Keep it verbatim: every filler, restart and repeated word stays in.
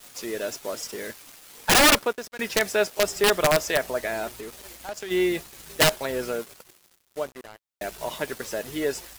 to get S plus tier. I don't want to put this many champs S plus tier, but honestly, I feel like I have to. Hasuyi definitely is a one v nine champ, one hundred percent. He is